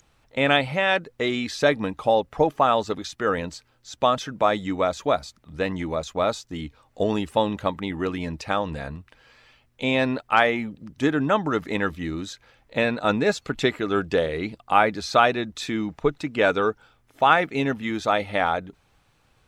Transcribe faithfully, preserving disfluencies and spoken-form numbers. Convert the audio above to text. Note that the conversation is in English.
And I had a segment called Profiles of Experience, sponsored by U S West, then U S West, the only phone company really in town then. And I did a number of interviews, and on this particular day, I decided to put together five interviews I had